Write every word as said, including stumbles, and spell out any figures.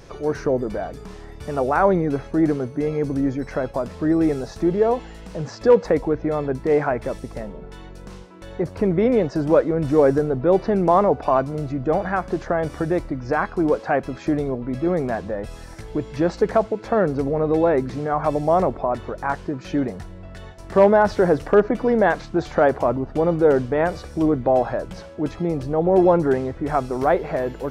or shoulder bag, and allowing you the freedom of being able to use your tripod freely in the studio and still take with you on the day hike up the canyon. If convenience is what you enjoy, then the built-in monopod means you don't have to try and predict exactly what type of shooting you'll be doing that day. With just a couple turns of one of the legs, you now have a monopod for active shooting. ProMaster has perfectly matched this tripod with one of their advanced fluid ball heads, which means no more wondering if you have the right head or